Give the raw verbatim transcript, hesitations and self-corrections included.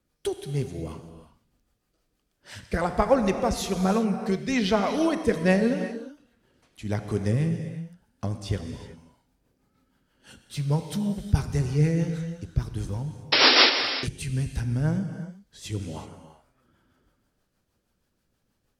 toutes mes voies. Car la parole n'est pas sur ma langue que déjà, ô Éternel, tu la connais entièrement. Tu m'entoures par derrière et par devant, et tu mets ta main sur moi.